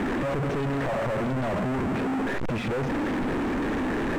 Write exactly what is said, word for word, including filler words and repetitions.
Katharina Burg, die Schwester